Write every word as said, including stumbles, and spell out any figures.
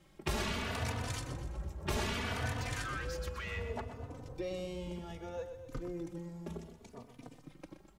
Damn, I got it.